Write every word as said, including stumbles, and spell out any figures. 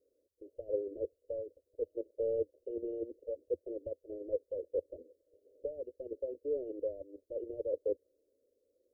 We got a remote start Christmas card, came in, spent six hundred bucks on a remote start system. So I just want to thank you and um, let you know that it's